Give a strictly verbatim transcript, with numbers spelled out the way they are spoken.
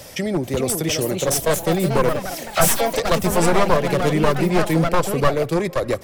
minuti e lo striscione trasferte libere. A Scate la tifoseria dorica per il divieto imposto dalle autorità di